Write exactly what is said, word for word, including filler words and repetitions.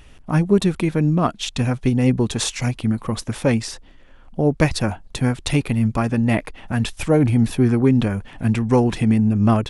I would have given much to have been able to strike him across the face, or better, to have taken him by the neck and thrown him through the window and rolled him in the mud.